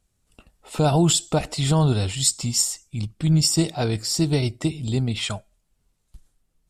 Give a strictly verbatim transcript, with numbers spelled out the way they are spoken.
Farouche partisan de la justice, il punissait avec sévérité les méchants.